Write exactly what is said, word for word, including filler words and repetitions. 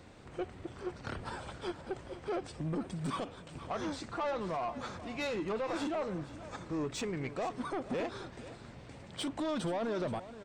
존나 웃긴다. 아니 치카야 누나, 이게 여자가 싫어하는 그 취미입니까? 예? 축구 좋아하는 여자 많